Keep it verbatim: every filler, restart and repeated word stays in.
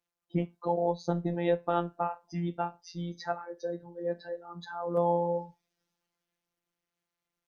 結果身邊嘅一班白紙白痴，擦鞋仔同你一齊攬炒囉